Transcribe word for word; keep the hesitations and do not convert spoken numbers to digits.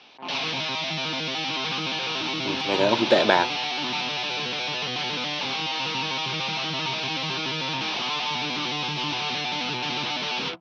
Người đàn ông tệ bạc.